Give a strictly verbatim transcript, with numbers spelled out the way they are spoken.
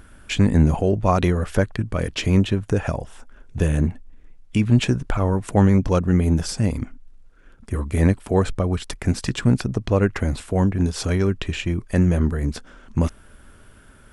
in the whole body are affected by a change of the health, then, even should the power of forming blood remain the same, the organic force by which the constituents of the blood are transformed into cellular tissue and membranes must